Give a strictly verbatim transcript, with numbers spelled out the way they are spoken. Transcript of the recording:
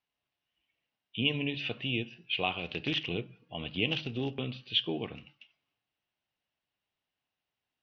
Ien minút foar tiid slagge de thúsklup om it iennichste doelpunt te skoaren.